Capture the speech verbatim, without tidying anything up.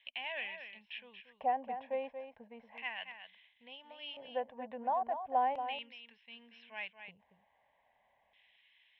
Errors, in truth, can be traced to this head, namely that we do not apply names to things rightly.